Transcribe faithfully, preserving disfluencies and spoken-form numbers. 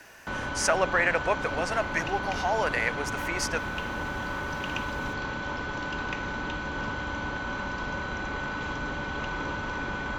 celebrated a book that wasn't a biblical holiday. It was the feast of...